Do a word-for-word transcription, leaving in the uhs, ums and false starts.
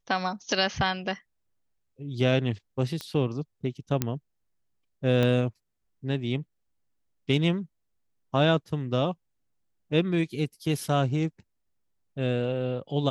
Tamam, sıra sende. Yani basit sordun. Peki tamam. Ee, ne diyeyim? Benim hayatımda en büyük etkiye sahip e, olay